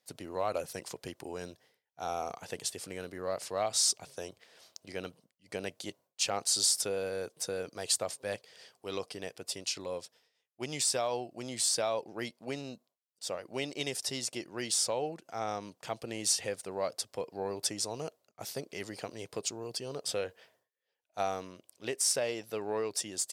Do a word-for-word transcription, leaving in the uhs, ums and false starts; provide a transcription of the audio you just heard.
to be right, I think, for people. And uh, I think it's definitely going to be right for us. I think you're going to you're going to get chances to to make stuff back. We're looking at potential of when you sell when you sell re, when sorry when N F Ts get resold, um, companies have the right to put royalties on it. I think every company puts a royalty on it. So um, let's say the royalty is